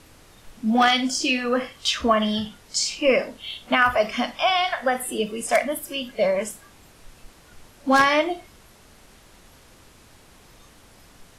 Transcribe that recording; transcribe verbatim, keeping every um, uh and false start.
one to twenty-two. Now if I come in, let's see, if we start this week, there's one,